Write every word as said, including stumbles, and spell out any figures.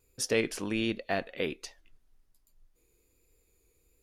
States lead at eight.